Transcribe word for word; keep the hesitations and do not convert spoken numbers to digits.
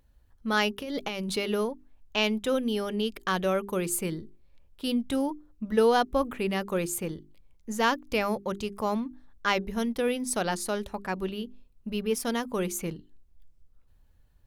Michelangelo এণ্টোনিওনিক আদৰ কৰিছিল কিন্তু ব্ল' আপক ঘৃণা কৰিছিল, যাক তেওঁ অতি কম আভ্যন্তৰীণ চলাচল থকা বুলি বিবেচনা কৰিছিল।